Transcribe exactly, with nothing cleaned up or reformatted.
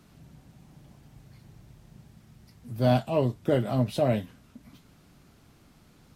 that, oh, good, I'm sorry.